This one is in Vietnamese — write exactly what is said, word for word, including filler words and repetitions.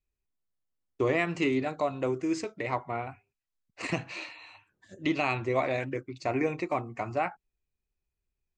Tuổi em thì đang còn đầu tư sức để học mà. Đi làm thì gọi là được trả lương chứ còn cảm giác